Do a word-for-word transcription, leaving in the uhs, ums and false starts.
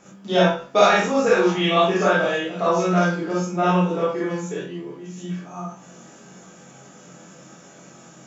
ya but I suppose that would be multiplied by a thousand times because none of the documents that you will receive are